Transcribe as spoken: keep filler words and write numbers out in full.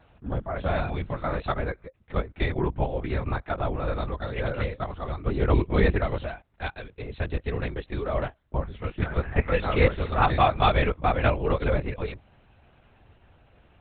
Bueno, para eso es muy importante saber qué, qué grupo gobierna cada una de las localidades de las que estamos hablando. Oye, no, voy a decir una cosa. Sánchez tiene una investidura ahora. Por eso sí. Es que va, va, va, a haber, va a haber alguno que le va a decir, oye,